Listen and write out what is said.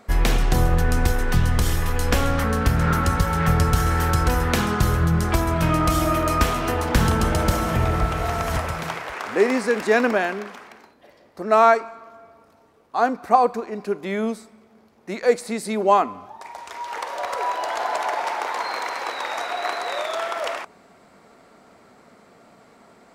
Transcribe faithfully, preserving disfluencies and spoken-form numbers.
Ladies and gentlemen, tonight I'm proud to introduce the H T C One.